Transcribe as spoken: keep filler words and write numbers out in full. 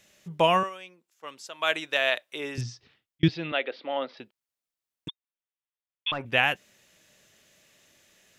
borrowing from somebody that is using like a small institution like that